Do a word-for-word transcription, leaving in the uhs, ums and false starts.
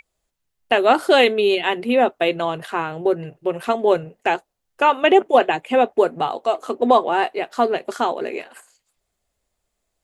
แต่ก็เคยมีอันที่แบบไปนอนค้างบนบนข้างบนแต่ก็ไม่ได้ปวดหนักแค่แบบปวดเบาก็เขาก็บอกว่าอยากเข้าไหนก็เข้าอะไรอย่างเงี้ย